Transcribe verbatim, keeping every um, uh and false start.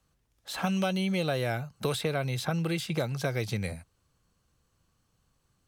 सानबानि मेलाया दसेरानि सानब्रै सिगां जागायजेनो।